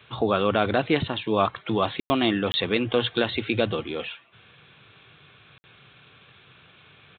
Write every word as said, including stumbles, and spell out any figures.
jugadora gracias a su actuación en los eventos clasificatorios.